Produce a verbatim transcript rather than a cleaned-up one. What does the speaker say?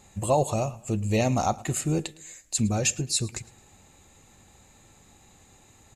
Verbraucher wird Wärme abgeführt, zum Beispiel zur